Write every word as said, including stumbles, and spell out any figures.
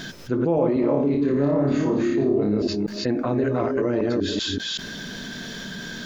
The boy hit around for food and other apparatus.